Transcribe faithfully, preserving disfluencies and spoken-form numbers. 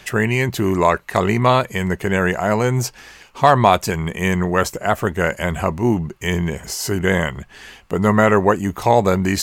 Mediterranean to La Calima in the Canary Islands, Harmattan in West Africa, and Habub in Sudan. But no matter what you call them, these